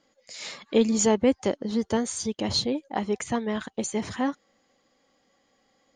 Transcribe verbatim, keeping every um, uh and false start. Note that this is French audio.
Élisabeth vit ainsi cachée avec sa mère et ses frères.